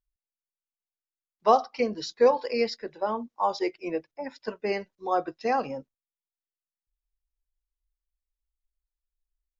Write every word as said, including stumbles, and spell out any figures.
Wat kin de skuldeasker dwaan as ik yn it efter bin mei beteljen?